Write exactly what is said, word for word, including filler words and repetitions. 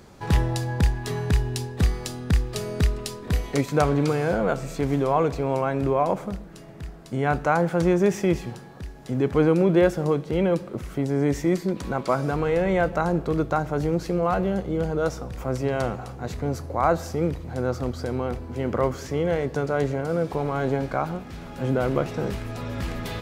Eu estudava de manhã, assistia videoaula, eu tinha um online do Alfa, e à tarde fazia exercício. E depois eu mudei essa rotina, eu fiz exercício na parte da manhã e à tarde, toda tarde fazia um simulado e uma redação. Fazia acho que uns quatro, cinco redações por semana. Vinha para a oficina e tanto a Jana como a Giancarla ajudaram bastante.